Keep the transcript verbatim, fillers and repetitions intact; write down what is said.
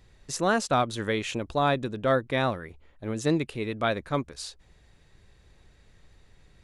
This last observation applied to the dark gallery and was indicated by the compass.